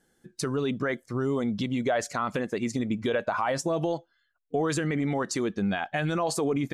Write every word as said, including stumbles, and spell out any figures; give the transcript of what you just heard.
to really break through and give you guys confidence that he's going to be good at the highest level? Or is there maybe more to it than that? And then also, what do you